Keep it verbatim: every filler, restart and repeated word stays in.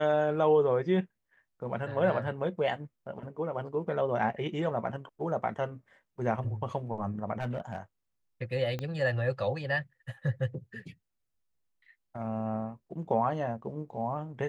uh, lâu rồi chứ. Còn bạn thân mới là bạn À, thân mới quen, bạn thân cũ là bạn thân cũ quen lâu rồi à? Ý ý ông là bạn thân cũ là bạn thân bây giờ không không còn là bạn thân nữa hả? kiểu kiểu vậy giống như là người yêu cũ vậy đó. Ờ, cũng có nha, cũng có thế